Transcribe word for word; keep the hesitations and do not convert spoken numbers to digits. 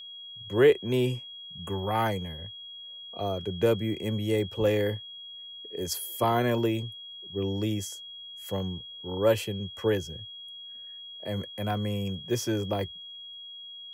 Brittney Griner, uh, the W N B A player, is finally released from Russian prison. And, and I mean, this is like